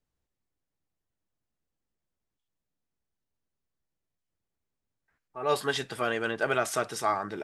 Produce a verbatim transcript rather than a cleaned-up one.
خلاص ماشي اتفقنا، يبقى نتقابل على الساعة تسعة عند